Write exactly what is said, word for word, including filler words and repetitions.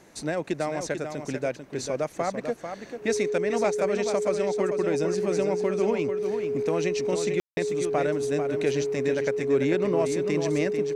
Né, o que dá uma certa tranquilidade para o pessoal da fábrica. E assim, também não bastava a gente só fazer um acordo por dois anos e fazer um acordo ruim. Então a gente conseguiu, dentro dos parâmetros, dentro do que a gente tem dentro da categoria, no nosso entendimento,